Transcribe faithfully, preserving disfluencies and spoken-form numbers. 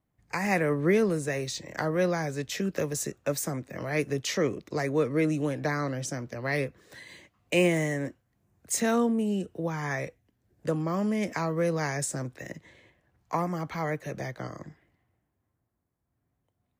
I had a realization. I realized the truth of a, of something, right? The truth, like what really went down or something, right? And tell me why the moment I realized something, all my power cut back on.